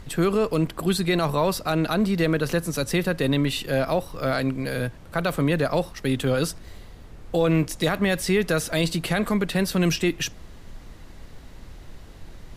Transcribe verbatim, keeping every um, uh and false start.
höre. Und Grüße gehen auch raus an Andi, der mir das letztens erzählt hat, der nämlich äh, auch äh, ein äh, Bekannter von mir, der auch Spediteur ist. Und der hat mir erzählt, dass eigentlich die Kernkompetenz von dem Ste-